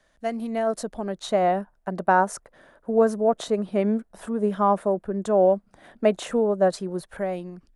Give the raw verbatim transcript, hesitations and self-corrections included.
Then he knelt upon a chair, and Basque, who was watching him through the half-open door, made sure that he was praying.